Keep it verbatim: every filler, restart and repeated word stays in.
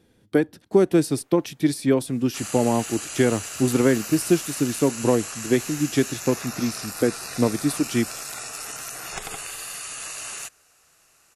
пет, което е с сто четиридесет и осем души по-малко от вчера. Оздравелите също са висок брой – две хиляди четиристотин тридесет и пет новите случаи.